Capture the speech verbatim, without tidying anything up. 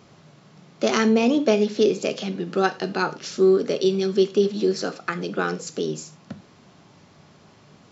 There are many benefits that can be brought about through the innovative use of underground space.